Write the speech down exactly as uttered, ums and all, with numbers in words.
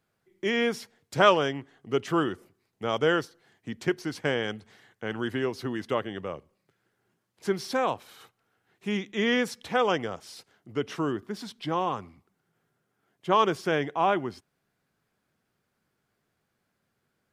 is telling the truth. Now there's, he tips his hand and reveals who he's talking about. It's himself. He is telling us the truth. This is John. John is saying, I was